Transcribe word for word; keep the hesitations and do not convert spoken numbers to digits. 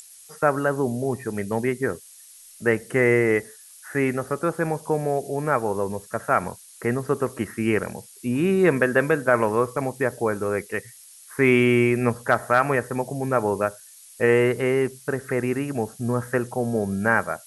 hablado mucho, mi novia y yo, de que si nosotros hacemos como una boda o nos casamos, que nosotros quisiéramos. Y en verdad, en verdad, los dos estamos de acuerdo de que si nos casamos y hacemos como una boda, eh, eh, preferiríamos no hacer como nada.